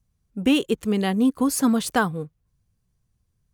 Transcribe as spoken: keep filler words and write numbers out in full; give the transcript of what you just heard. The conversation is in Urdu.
بے اطمینانی کو سمجھتا ہوں۔